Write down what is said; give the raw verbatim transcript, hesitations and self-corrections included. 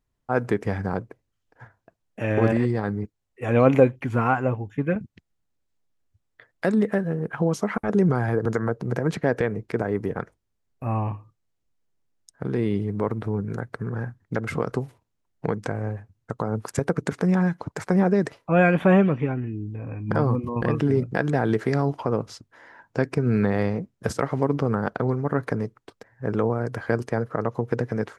عدت يعني عدت. آه ودي يعني يعني والدك زعق لك وكده؟ قال لي أنا هو صراحة قال لي ما ما, ما ما تعملش كده تاني كده عيب يعني. اه. قال لي برضو انك ما ده مش وقته. وانت أنا كنت ساعتها كنت في تانية كنت في تانية اعدادي. اه يعني فاهمك يعني الموضوع اه ان هو قال غلط لي يعني. قال لي على اللي فيها وخلاص. لكن آه، الصراحة برضو انا اول مرة كانت اللي هو دخلت يعني في علاقة وكده كانت